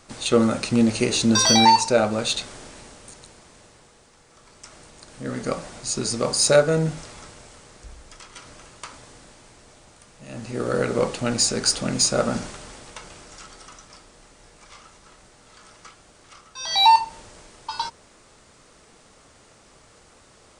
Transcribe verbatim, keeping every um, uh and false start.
showing that communication has been reestablished. Here we go. This is about seven. And here we're at about twenty-six, twenty-seven.